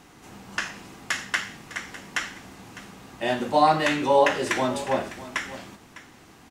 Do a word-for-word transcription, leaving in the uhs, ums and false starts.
And the bond angle is one twenty.